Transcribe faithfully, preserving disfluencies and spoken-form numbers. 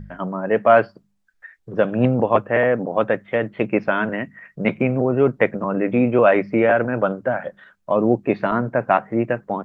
हमारे पास जमीन बहुत है, बहुत अच्छे अच्छे किसान हैं, लेकिन वो जो टेक्नोलॉजी जो आईसीआर में बनता है और वो किसान तक आखिरी तक पहुंच